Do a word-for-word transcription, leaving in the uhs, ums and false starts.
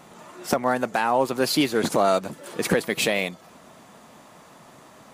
Somewhere in the bowels of the Caesars Club is Chris McShane.